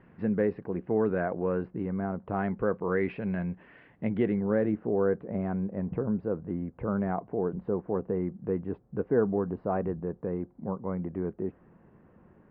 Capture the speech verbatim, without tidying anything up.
reason basically for that was the amount of time preparation and and getting ready for it, and in terms of the turnout for it and so forth, they they just the Fair Board decided that they weren't going to do it this year.